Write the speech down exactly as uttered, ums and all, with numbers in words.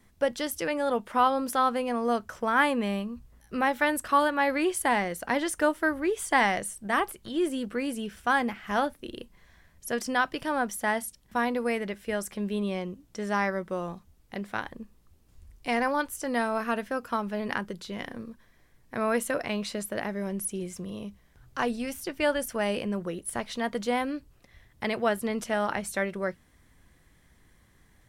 But just doing a little problem solving and a little climbing, my friends call it my recess. I just go for recess. That's easy, breezy, fun, healthy. So to not become obsessed, find a way that it feels convenient, desirable, and fun. Anna wants to know how to feel confident at the gym. I'm always so anxious that everyone sees me. I used to feel this way in the weight section at the gym, and it wasn't until I started working